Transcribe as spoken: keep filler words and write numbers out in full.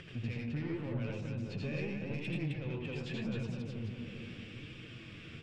Contain three or four medicines today, each will just two medicines.